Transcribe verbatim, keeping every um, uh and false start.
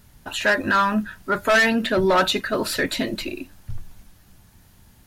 Abstract noun referring to logical certainty.